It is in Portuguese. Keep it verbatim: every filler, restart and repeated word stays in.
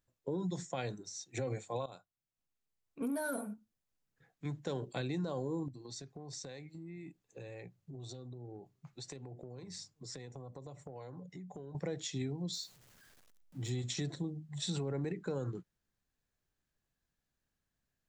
Ondo Finance, já ouviu falar? Não. Então, ali na Ondo, você consegue, é, usando os stablecoins, você entra na plataforma e compra ativos de título de tesouro americano.